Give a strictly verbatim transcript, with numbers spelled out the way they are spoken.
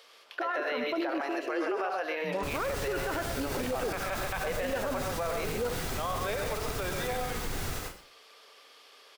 Entonces invitar más, por eso no va a salir en el video. No sé, por eso te decía.